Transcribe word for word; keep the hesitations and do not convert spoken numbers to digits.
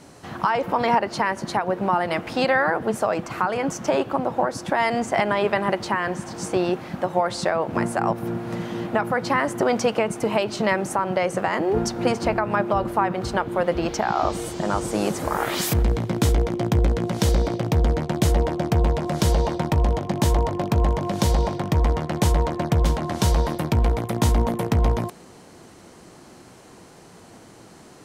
I finally had a chance to chat with Malin and Peter. We saw Italians' take on the horse trends, and I even had a chance to see the horse show myself. Now, for a chance to win tickets to H and M Sunday's event, please check out my blog five inch and up for the details, and I'll see you tomorrow.